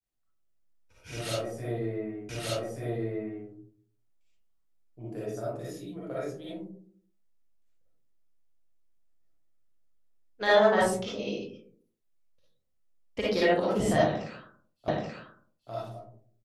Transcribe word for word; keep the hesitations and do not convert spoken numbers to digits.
Me parece, me parece interesante, sí, me parece bien. Nada más que te quiero confesar algo. Algo. Ajá.